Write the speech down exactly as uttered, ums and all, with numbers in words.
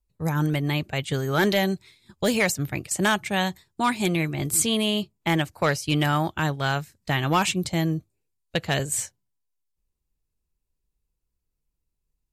Around Midnight by Julie London. We'll hear some Frank Sinatra, more Henry Mancini, and of course, you know, I love Dinah Washington because